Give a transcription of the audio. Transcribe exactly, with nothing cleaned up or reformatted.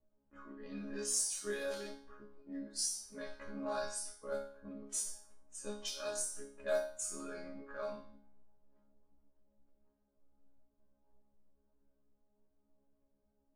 to industrially produced mechanized weapons such as the Gatling gun.